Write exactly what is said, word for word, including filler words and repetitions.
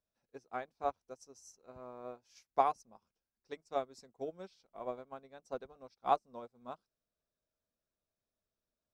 ist einfach, dass es äh, Spaß macht. Klingt zwar ein bisschen komisch, aber wenn man die ganze Zeit immer nur Straßenläufe macht,